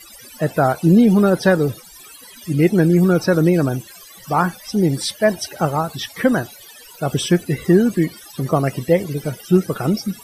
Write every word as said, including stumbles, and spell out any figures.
at der i ni hundrede-tallet, i midten af ni hundrede-tallet mener man, var sådan en spansk-arabisk købmand, der besøgte Hedeby, som godt nok i dag ligger syd for grænsen,